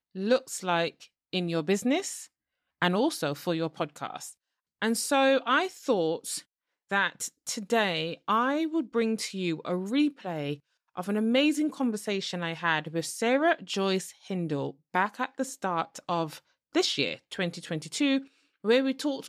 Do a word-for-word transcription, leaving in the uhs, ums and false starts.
looks like in your business and also for your podcast. And so I thought that today I would bring to you a replay of an amazing conversation I had with Sarah Joyce Hindle back at the start of this year, twenty twenty-two, where we talked